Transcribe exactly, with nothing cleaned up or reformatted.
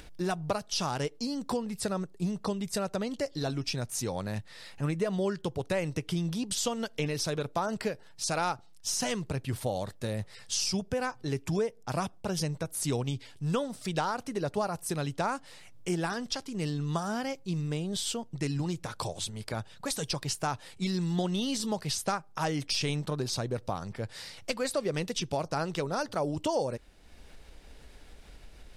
l'abbracciare incondiziona- incondizionatamente l'allucinazione. È un'idea molto potente che in Gibson e nel cyberpunk sarà sempre più forte. Supera le tue rappresentazioni, non fidarti della tua razionalità e lanciati nel mare immenso dell'unità cosmica. Questo è ciò che sta, il monismo che sta al centro del cyberpunk. E questo ovviamente ci porta anche a un altro autore.